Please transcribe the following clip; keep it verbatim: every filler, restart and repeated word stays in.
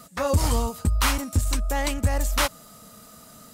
Go off, get into something that is what